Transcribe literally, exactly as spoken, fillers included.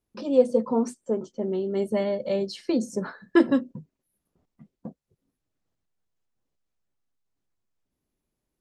Queria ser constante também, mas é, é difícil.